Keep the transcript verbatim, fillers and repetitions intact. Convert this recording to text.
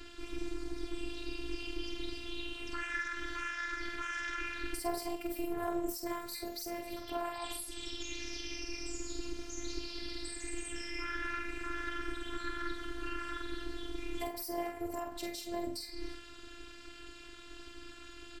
So take a few moments now to observe your breath. Observe without judgment.